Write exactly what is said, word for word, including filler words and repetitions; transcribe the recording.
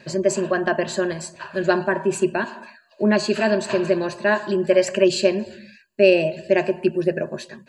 dos-centes cinquanta persones doncs, van participar, una xifra doncs, que ens demostra l'interès creixent per, per aquest tipus de proposta.